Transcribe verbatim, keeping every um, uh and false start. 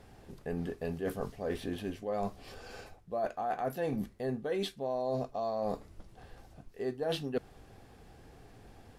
in, in different places as well. But I, I think in baseball, uh, it doesn't